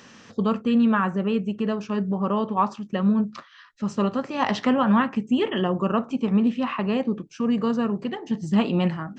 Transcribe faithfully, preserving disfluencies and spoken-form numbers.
خضار تاني مع زبادي كده وشويه بهارات وعصره ليمون. فالسلطات ليها اشكال وانواع كتير، لو جربتي تعملي فيها حاجات وتبشري جزر وكده مش هتزهقي منها.